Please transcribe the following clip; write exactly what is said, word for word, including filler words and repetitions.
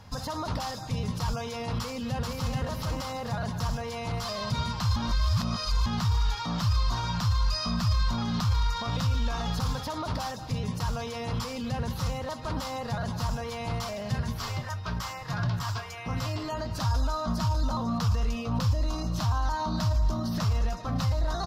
छम करती चलो ये लीलड़ लीलड़ चलो ये लीलड़ छम छम करती चलो ये लीलड़ तेरे पनेरा चलो ये लीलड़ चलो चलो मुदरी मुदरी चाल तू तेरे पनेरा